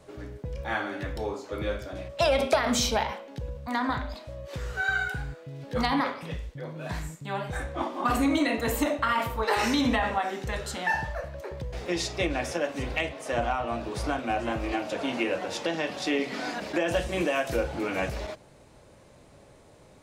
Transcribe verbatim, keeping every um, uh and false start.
Elmenjek bózkodni ötveni. Értem se! Na már! Jó, nem már! Okay, jó lesz. Jó lesz. Azért mindent össze árfolyam, minden van itt, öcsém. És tényleg szeretnék egyszer állandó slammer lenni, nem csak ígéretes tehetség, de ezek mind eltörpülnek.